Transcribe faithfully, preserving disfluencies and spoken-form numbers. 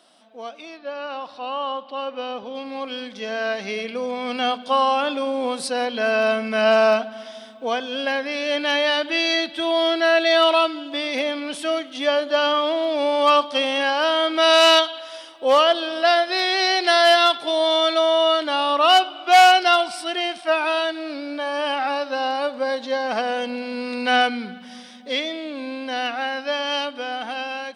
وإذا خاطبهم الجاهلون قالوا سلاما والذين يبيتون لربهم سجدا وقياما والذين يقولون ربنا اصرف عنا عذاب جهنم إن عذابها